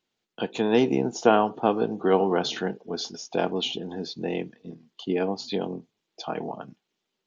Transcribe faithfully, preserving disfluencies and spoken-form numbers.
A Canadian-style pub and grill restaurant was established in his name in Kaohsiung, Taiwan.